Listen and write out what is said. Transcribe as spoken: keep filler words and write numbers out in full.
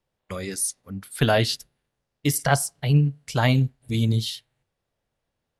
Neues. Und vielleicht ist das ein klein wenig